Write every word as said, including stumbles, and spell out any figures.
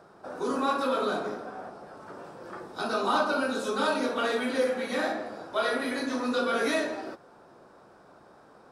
ஒரு மாற்றம் வரலாங்க. அந்த மாற்றம் என்று சொன்னால் நீங்க பழைய வீட்டில் இருப்பீங்க, பழைய வீடு இடிஞ்சு விழுந்த பிறகு